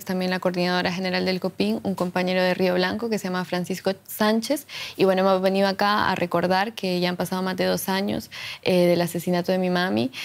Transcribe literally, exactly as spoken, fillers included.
También la coordinadora general del COPIN, un compañero de Río Blanco que se llama Francisco Sánchez. Y bueno, hemos venido acá a recordar que ya han pasado más de dos años eh, del asesinato de mi mami.